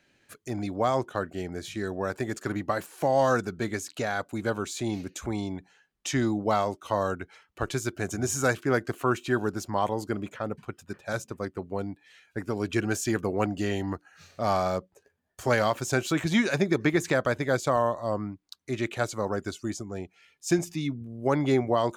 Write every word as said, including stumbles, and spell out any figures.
in the wild card game this year, where I think it's going to be by far the biggest gap we've ever seen between two wild card participants. And this is, I feel like, the first year where this model is going to be kind of put to the test of like the one, like the legitimacy of the one game uh, playoff, essentially. Because you, I think the biggest gap, I think I saw um, A J Cassavell write this recently, since the one game wild